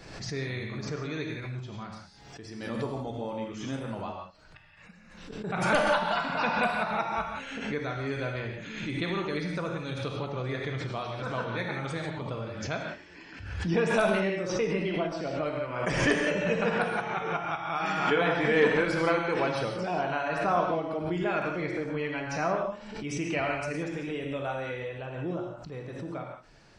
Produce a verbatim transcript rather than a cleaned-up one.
ese, ese rollo de querer mucho más. Que si me noto como con ilusiones renovadas. Yo también, yo también. Y qué bueno que habéis estado haciendo estos cuatro días que no sepamos, que no sepamos ya, que no nos habíamos contado en el chat. Yo estaba leyendo serie y one shot, no, no, no. Yo iba a decir, eh, pero seguramente one shot. Nada, nada, he estado con, con Vila a tope, que estoy muy enganchado. Y sí que ahora en serio estoy leyendo la de, la de Buda, de Tezuka.